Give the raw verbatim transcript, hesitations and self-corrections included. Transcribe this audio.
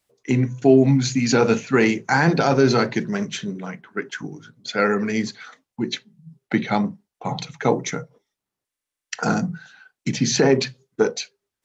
informs these other three, and others I could mention, like rituals and ceremonies, which become part of culture. Um, it is said that